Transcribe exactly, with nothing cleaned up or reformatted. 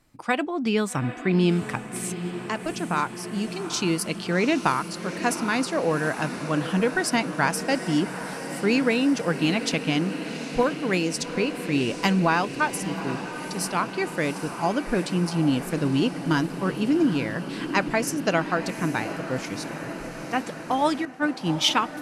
Incredible deals on premium cuts. At ButcherBox, you can choose a curated box or customize your order of one hundred percent grass-fed beef, free-range organic chicken, pork raised crate-free, and wild-caught seafood to stock your fridge with all the proteins you need for the week, month, or even the year at prices that are hard to come by at the grocery store. That's all your protein shopped